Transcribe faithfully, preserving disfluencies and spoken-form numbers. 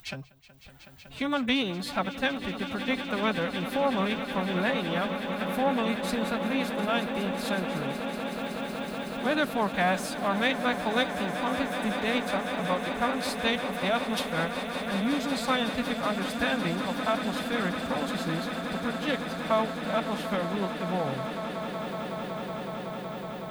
Human beings have attempted to predict the weather informally for millennia, and formally since at least the nineteenth century. Weather forecasts are made by collecting quantitative data about the current state of the atmosphere and using scientific understanding of atmospheric processes to predict how the atmosphere will evolve.